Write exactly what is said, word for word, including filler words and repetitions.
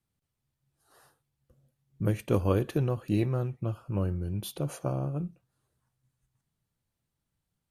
Möchte heute noch jemand nach Neumünster fahren?